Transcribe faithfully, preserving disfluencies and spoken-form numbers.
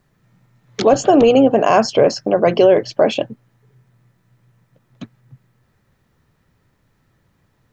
What's the meaning of an asterisk in a regular expression?